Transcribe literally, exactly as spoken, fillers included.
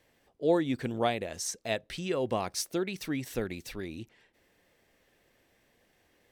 Or you can write us at P O Box thirty-three thirty-three,